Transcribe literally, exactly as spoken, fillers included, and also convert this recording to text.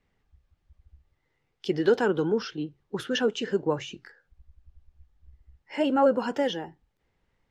Kiedy dotarł do muszli, usłyszał cichy głosik. Hej, mały bohaterze!